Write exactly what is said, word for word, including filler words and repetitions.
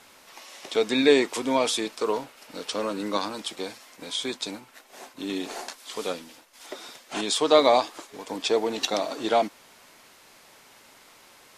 저 릴레이 구동할 수 있도록 저는 인강하는 쪽에 스위치는 이 소자입니다. 이 소자가 보통 재보니까 일 암페어